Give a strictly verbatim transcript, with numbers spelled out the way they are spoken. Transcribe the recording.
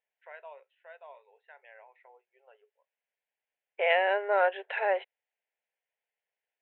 摔到摔到楼下面，然后稍微晕了一会儿。天呐，这太